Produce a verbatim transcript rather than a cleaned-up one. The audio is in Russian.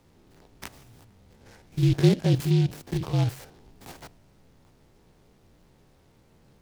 егэ одиннадцатый класс